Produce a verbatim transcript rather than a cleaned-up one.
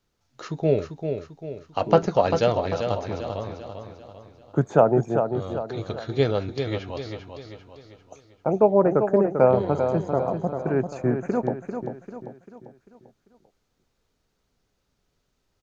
크고, 크고, 크고 아파트가 아니잖아, 거기 아파트가. 그치, 아니지, 아니지, 어, 아니지. 그러니까 그게 난 되게 좋았어. 땅덩어리가 크니까 사실상 아파트를 지을 필요가 없지.